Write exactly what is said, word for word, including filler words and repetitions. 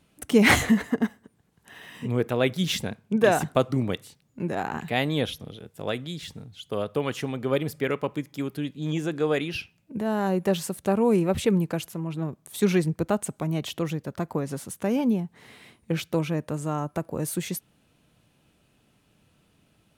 Ну, это логично, да. Если подумать. Да. Конечно же, это логично, что о том, о чем мы говорим с первой попытки, вот и не заговоришь. Да, и даже со второй. И вообще, мне кажется, можно всю жизнь пытаться понять, что же это такое за состояние, и что же это за такое существо.